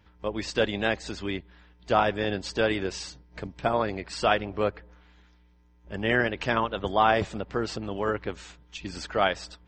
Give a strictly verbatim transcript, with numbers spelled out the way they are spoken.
what we study next as we dive in and study this compelling, exciting book, an inerrant account of the life and the person and the work of Jesus Christ.